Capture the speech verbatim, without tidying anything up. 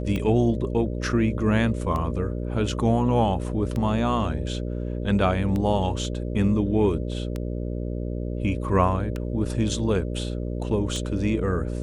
The old oak tree grandfather has gone off with my eyes, and I am lost in the woods," he cried with his lips close to the earth.